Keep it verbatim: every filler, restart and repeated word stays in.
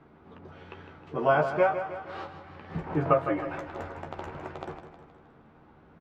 The last step is buffing it.